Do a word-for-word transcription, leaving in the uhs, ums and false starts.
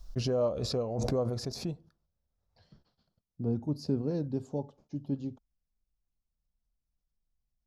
J'ai j'ai rompu avec cette fille. Ben écoute, c'est vrai, des fois que tu te dis